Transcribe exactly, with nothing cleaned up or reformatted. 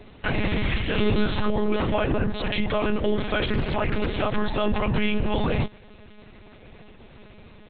Setting the sour with white lemon, so she thought an old-fashioned fight would stop her son from being holy.